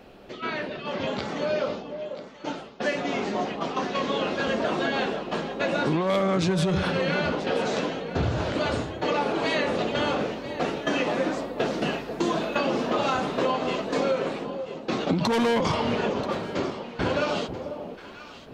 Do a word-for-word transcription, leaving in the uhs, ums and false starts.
Gloire à Jésus. Nkolo.